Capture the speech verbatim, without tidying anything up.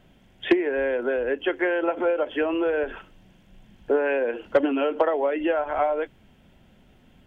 Sí, de, de hecho que la Federación de, de Camioneros del Paraguay ya ha de